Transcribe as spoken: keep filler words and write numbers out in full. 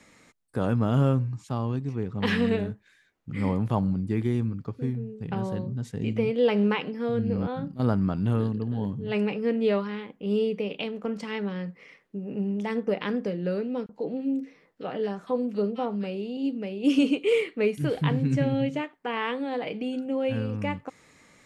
cởi mở hơn so với cái việc mà mình, mình ngồi trong phòng mình chơi game, mình coi phim thì nó sẽ Ồ, nó sẽ chị thấy lành mạnh hơn ừm, nữa. nó lành mạnh hơn, đúng rồi. Lành mạnh hơn nhiều ha. Ý thì em con trai mà, ừm, đang tuổi ăn tuổi lớn mà cũng gọi là không vướng vào mấy mấy mấy sự ăn chơi trác táng, rồi lại đi nuôi các Ừ. con.